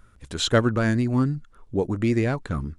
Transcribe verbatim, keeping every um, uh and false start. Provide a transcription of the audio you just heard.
If discovered by anyone, what would be the outcome?